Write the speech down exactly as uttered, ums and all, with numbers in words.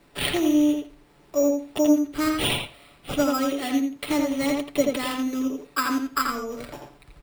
chi o gwmpas roi yn cerdded gyda nhw am awr.